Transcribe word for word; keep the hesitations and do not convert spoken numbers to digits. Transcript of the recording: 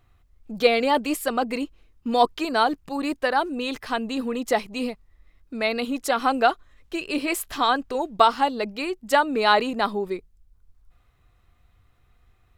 ਗਹਿਣਿਆਂ ਦੀ ਸਮੱਗਰੀ ਮੌਕੇ ਨਾਲ ਪੂਰੀ ਤਰ੍ਹਾਂ ਮੇਲ ਖਾਂਦੀ ਹੋਣੀ ਚਾਹੀਦੀ ਹੈ। ਮੈਂ ਨਹੀਂ ਚਾਹਾਂਗਾ ਕੀ ਇਹ ਸਥਾਨ ਤੋਂ ਬਾਹਰ ਲੱਗੇ ਜਾਂ ਮਿਆਰੀ ਨਾ ਹੋਵੇ।